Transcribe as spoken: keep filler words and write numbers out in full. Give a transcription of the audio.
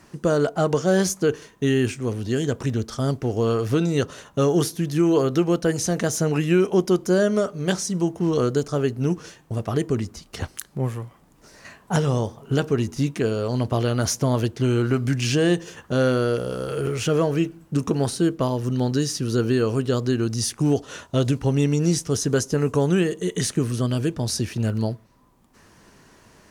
à Brest et je dois vous dire, il a pris le train pour euh, venir euh, au studio de Bretagne cinq à Saint-Brieuc au Totem. Merci beaucoup euh, d'être avec nous. On va parler politique. Bonjour. Alors, la politique, euh, on en parlait un instant avec le, le budget. Euh, j'avais envie de commencer par vous demander si vous avez regardé le discours euh, du Premier ministre Sébastien Lecornu et, et est-ce que vous en avez pensé finalement ?